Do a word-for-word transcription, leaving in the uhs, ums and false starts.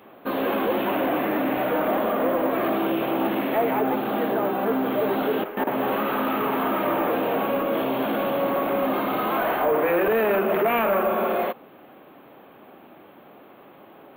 Oh, there it is. Got him.